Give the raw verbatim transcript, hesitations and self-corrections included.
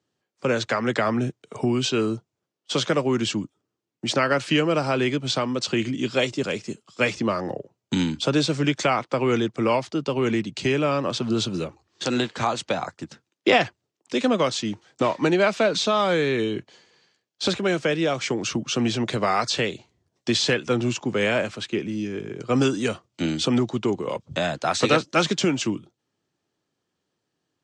fra deres gamle, gamle hovedsæde, så skal der ryddes ud. Vi snakker et firma, der har ligget på samme matrikel i rigtig, rigtig, rigtig mange år. Mm. Så det er selvfølgelig klart, der ryger lidt på loftet, der ryger lidt i kælderen, og så videre, så videre. Sådan lidt Carlsberg-agtigt. Ja, det kan man godt sige. Nå, men i hvert fald, så, øh, så skal man jo have fat i et auktionshus, som ligesom kan varetage det salg, der nu skulle være af forskellige øh, remedier, mm. som nu kunne dukke op. Ja, der er sikkert... Så der, der skal tyndes ud.